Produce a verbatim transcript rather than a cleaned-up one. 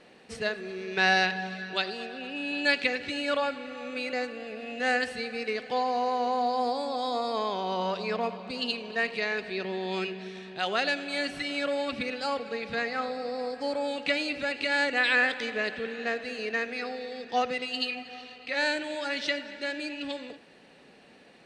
مسمى وإن كثيرا من الناس بلقاء ربهم لكافرون أولم يسيروا في الأرض فينظروا كيف كان عاقبة الذين من قبلهم كانوا أشد منهم